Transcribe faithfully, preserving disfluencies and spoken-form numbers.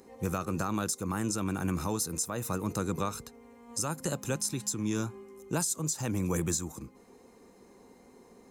wir waren damals gemeinsam in einem Haus in Zweifall untergebracht, sagte er plötzlich zu mir, lass uns Hemingway besuchen.